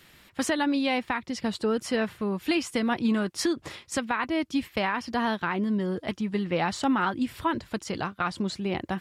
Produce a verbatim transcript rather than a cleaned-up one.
For selvom I A faktisk har stået til at få flest stemmer i noget tid, så var det de færreste, der havde regnet med, at de ville være så meget i front, fortæller Rasmus Leander.